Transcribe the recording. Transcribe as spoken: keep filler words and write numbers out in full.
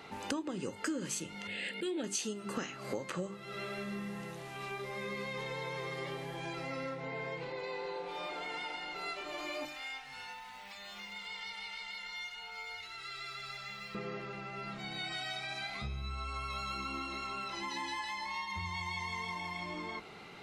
多么有个性，多么轻快活泼。